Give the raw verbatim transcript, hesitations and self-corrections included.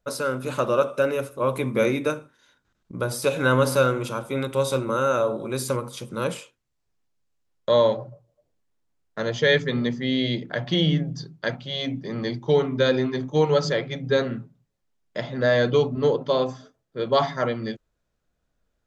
مثلا في حضارات تانية في كواكب بعيدة، بس احنا مثلا مش عارفين نتواصل معاها او لسه ما اكتشفناهاش. اه، انا شايف ان في اكيد اكيد ان الكون ده، لان الكون واسع جدا، احنا يا دوب نقطة في بحر من